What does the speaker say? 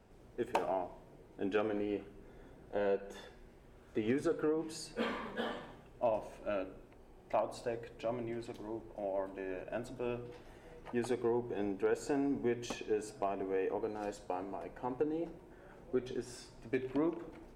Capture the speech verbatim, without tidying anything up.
if you are in Germany, at the user groups of uh, CloudStack German user group or the Ansible user group in Dresden, which is, by the way, organized by my company, which is the Bit Group.